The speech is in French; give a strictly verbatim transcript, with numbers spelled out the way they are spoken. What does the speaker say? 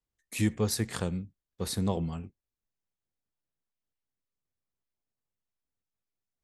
qui est passé crème, passé normal.